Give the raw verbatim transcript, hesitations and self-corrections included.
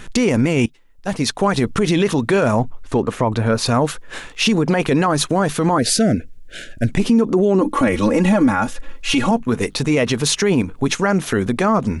"Dear me, that is quite a pretty little girl," thought the frog to herself. "She would make a nice wife for my son." And picking up the walnut cradle in her mouth, she hopped with it to the edge of a stream which ran through the garden.